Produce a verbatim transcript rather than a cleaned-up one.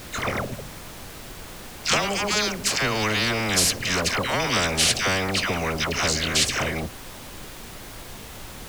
در مقابل تئوری نسبیت عام اینشتین که مورد پذیرش ترین